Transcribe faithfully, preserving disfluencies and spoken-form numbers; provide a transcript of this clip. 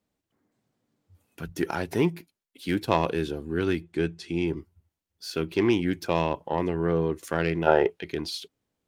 But do I think Utah is a really good team. So give me Utah on the road Friday night against